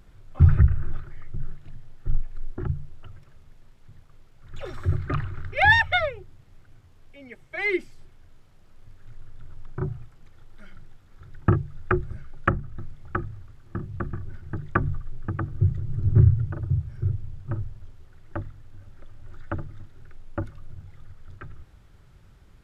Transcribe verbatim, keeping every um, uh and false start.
In your face!